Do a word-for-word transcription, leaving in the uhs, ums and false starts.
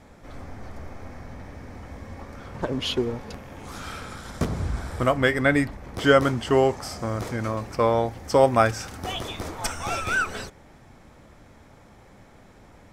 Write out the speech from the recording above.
I'm sure. We're not making any German jokes, so, you know, it's all it's all nice.